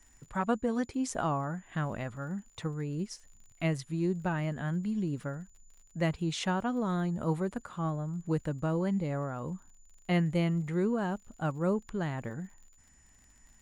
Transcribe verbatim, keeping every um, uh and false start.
The probabilities are, however, Therese, as viewed by an unbeliever, that he shot a line over the column with a bow and arrow, and then drew up a rope ladder.